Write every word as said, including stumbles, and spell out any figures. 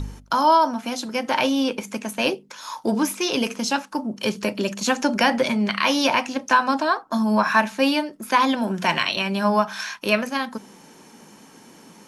اه ما فيهاش بجد اي افتكاسات. وبصي اللي اكتشفته اللي اكتشفته بجد ان اي اكل بتاع مطعم هو حرفيا سهل ممتنع. يعني هو يعني مثلا